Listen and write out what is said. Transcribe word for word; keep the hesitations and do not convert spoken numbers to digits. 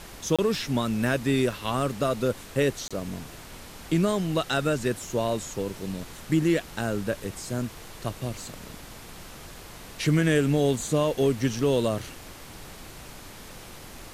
Soruşma nədir, hardadır, heç zaman. İnamla əvəz et sual sorğunu, bili əldə etsən, taparsan. Kimin elmi olsa, o güclü olar.